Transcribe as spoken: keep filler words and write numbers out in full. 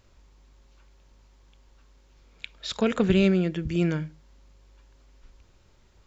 сколько времени дубина